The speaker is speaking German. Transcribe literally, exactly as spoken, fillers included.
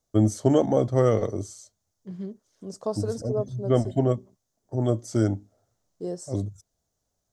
Wenn es hundert Mal teurer ist Mhm. Und es kostet und das insgesamt andere insgesamt hundertzehn. hundert, hundertzehn. Yes. Also